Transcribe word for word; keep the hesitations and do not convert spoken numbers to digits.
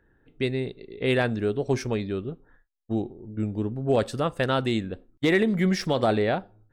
Beni eğlendiriyordu. Hoşuma gidiyordu. Bu gün grubu bu açıdan fena değildi. Gelelim gümüş madalyaya.